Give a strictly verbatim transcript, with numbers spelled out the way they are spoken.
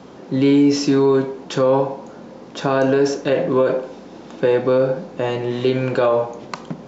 Lee Siew Choh Charles Edward Faber and Lin Gao